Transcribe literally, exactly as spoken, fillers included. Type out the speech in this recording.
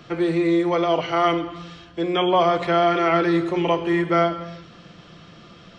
به والأرحام إن الله كان عليكم رقيبا